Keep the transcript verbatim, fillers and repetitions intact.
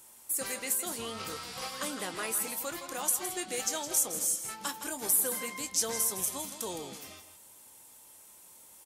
Seu bebê sorrindo, ainda mais se ele for o próximo bebê Johnson's. A promoção Bebê Johnson's voltou.